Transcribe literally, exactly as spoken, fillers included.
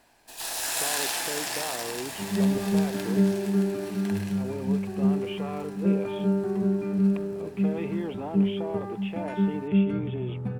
solid state diode from the factory. Now we'll look at the underside of this. Okay, here's the underside of the chassis. This uses